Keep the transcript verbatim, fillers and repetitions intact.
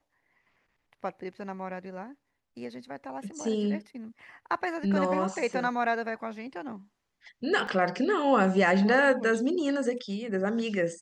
Tu pode pedir pro teu namorado ir lá e a gente vai estar lá se embora Sim, divertindo. Apesar de que eu nem perguntei, teu nossa. namorado vai com a gente ou não? Não, claro que não. A viagem da- das meninas aqui, das amigas.